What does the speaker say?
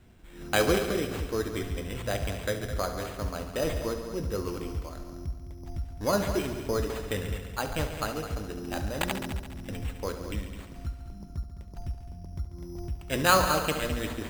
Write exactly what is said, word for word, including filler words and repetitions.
I wait for the explorer to be finished so I can track the progress from my dashboard with the loading bar. Once the import is finished, I can find it from the tab menu and export leads. And now I can enter the